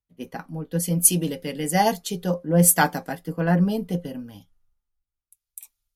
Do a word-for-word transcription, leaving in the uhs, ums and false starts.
molto sensibile per l'esercito, lo è stata particolarmente per me.